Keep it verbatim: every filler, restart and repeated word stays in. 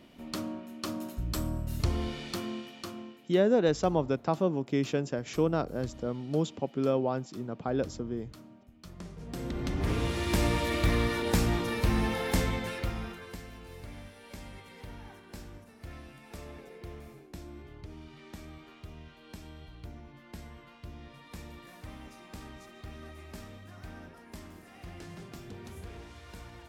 He added that some of the tougher vocations have shown up as the most popular ones in a pilot survey.